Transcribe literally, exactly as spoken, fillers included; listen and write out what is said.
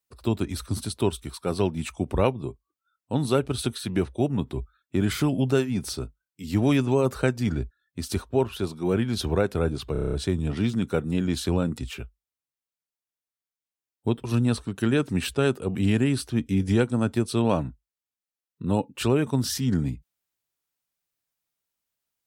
кто-то из консисторских сказал дьячку правду, он заперся к себе в комнату и решил удавиться. Его едва отходили, и с тех пор все сговорились врать ради спасения жизни Корнелия Силантича. Вот уже несколько лет мечтает об иерействе и диакон отец Иван. Но человек он сильный.